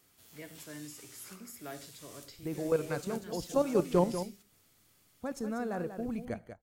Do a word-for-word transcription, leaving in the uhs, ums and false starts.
de Gobernación Osorio Chong fue al Senado de la República